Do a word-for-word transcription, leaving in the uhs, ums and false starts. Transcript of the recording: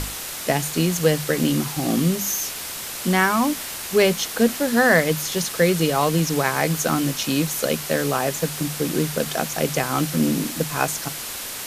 besties with Brittany Mahomes now, which, good for her. It's just crazy. All these wags on the Chiefs, like, their lives have completely flipped upside down from the past